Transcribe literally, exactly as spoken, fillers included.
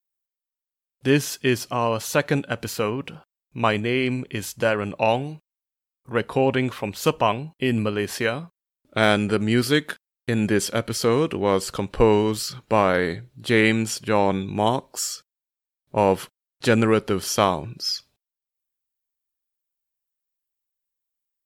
This is our second episode. My name is Darren Ong, recording from Sepang in Malaysia, and the music in this episode was composed by James John Marks of Generative Sounds.